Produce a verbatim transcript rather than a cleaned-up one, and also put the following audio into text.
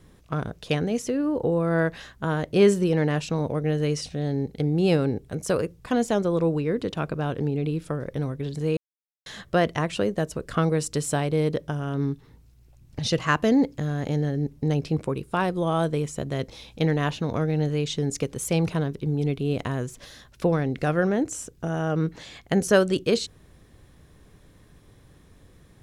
Uh, can they sue, or uh, is the international organization immune? And so it kind of sounds a little weird to talk about immunity for an organization, but actually that's what Congress decided um, should happen. Uh, in the nineteen forty-five law, they said that international organizations get the same kind of immunity as foreign governments. Um, and so the issue